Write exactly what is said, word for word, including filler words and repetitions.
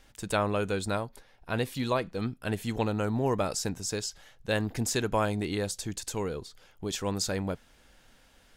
to download those now. And if you like them, and if you want to know more about synthesis, then consider buying the E S two tutorials, which are on the same web.